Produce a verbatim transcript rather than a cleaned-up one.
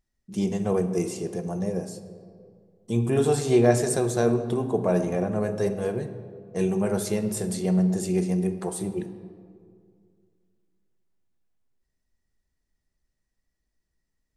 Tiene noventa y siete monedas. Incluso si llegases a usar un truco para llegar a noventa y nueve, el número cien sencillamente sigue siendo imposible.